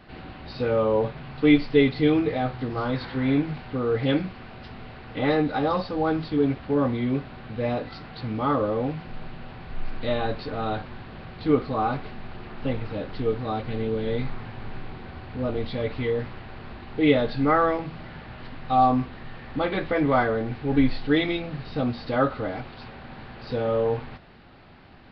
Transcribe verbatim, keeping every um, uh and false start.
So please stay tuned after my stream for him. And I also want to inform you that tomorrow at uh, two o'clock, I think it's at two o'clock anyway, let me check here, but yeah, tomorrow, um, my good friend Wyron will be streaming some StarCraft, so